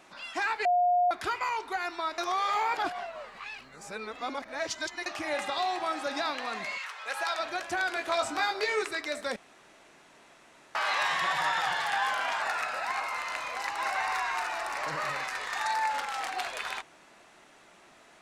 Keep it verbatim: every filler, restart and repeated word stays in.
Have you? Come on, grandmother. Listen to my kids, the old ones, the young ones. Let's have a good time because my music is the.